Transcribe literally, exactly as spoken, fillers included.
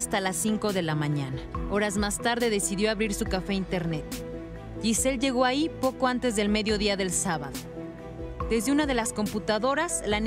hasta las cinco de la mañana. Horas más tarde decidió abrir su café internet. Giselle llegó ahí poco antes del mediodía del sábado. Desde una de las computadoras, la